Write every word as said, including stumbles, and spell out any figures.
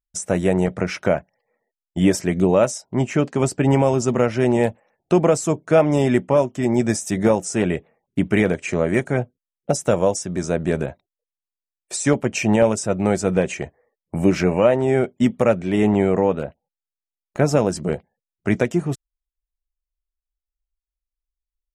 расстояние прыжка. Если глаз нечетко воспринимал изображение, то бросок камня или палки не достигал цели, и предок человека оставался без обеда. Все подчинялось одной задаче – выживанию и продлению рода. Казалось бы, при таких условиях